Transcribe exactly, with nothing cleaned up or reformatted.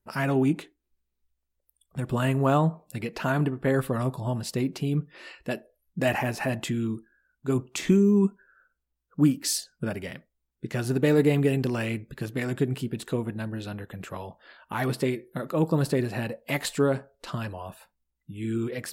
idle week. They're playing well. They get time to prepare for an Oklahoma State team that that has had to go two weeks without a game because of the Baylor game getting delayed, because Baylor couldn't keep its COVID numbers under control. Iowa State, or Oklahoma State has had extra time off. You ex-